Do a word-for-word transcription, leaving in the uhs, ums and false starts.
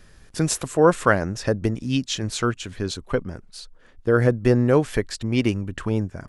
Since the four friends had been each in search of his equipments, there had been no fixed meeting between them.